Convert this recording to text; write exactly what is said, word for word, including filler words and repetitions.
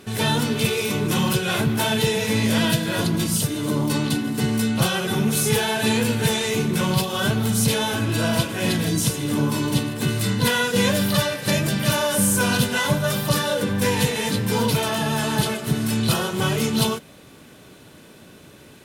Camino la tarea, la misión, anunciar el reino, anunciar la redención. Nadie falte en casa, nada falte en tu hogar. Ama y no